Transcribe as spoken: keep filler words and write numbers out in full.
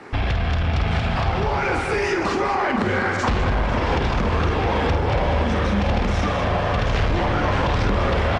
I wanna see you cry, bitch!